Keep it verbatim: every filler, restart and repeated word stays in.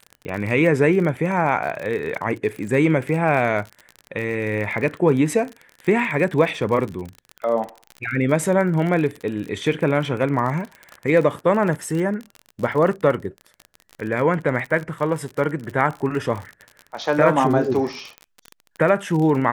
يعني هي زي ما فيها آه، عي- زي ما فيها آه، حاجات كويسة، فيها حاجات وحشة برضو. اه. يعني مثلا هما اللي في ال- الشركة اللي انا شغال معاها، هي ضغطانة نفسيا بحوار التارجت، اللي هو انت محتاج تخلص التارجت بتاعك كل شهر. عشان لو ثلاث ما شهور عملتوش. ثلاث شهور